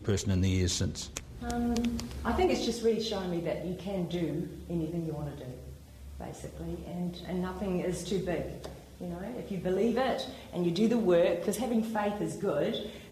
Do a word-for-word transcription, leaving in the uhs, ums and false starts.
person in the years since? Um, I think it's just really shown me that you can do anything you want to do, basically, and, and nothing is too big. You know, if you believe it and you do the work, because having faith is good,